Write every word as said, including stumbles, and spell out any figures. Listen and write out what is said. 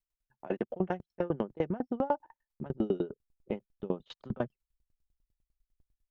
あれで混乱しちゃうので、まずは、まず、えっと、出馬